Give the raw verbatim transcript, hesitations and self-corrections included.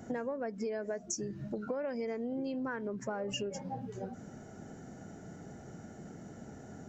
na bo bagira bati ubworoherane ni impano mvajuru